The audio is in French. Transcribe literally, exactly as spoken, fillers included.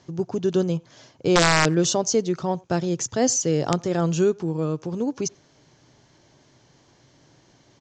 beaucoup de données. Et euh, le chantier du Grand Paris Express, c'est un terrain de jeu pour, pour nous, puisque